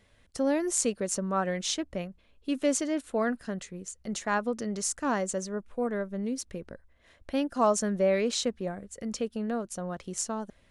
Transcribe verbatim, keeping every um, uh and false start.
To learn the secrets of modern shipping, he visited foreign countries and traveled in disguise as a reporter of a newspaper, paying calls on various shipyards and taking notes on what he saw there.